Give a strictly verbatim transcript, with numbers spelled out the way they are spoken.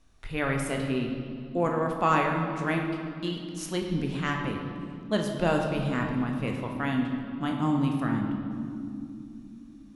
"Perry," said he, "order a fire, drink, eat, sleep, and be happy. Let us both be happy, my faithful friend, my only friend."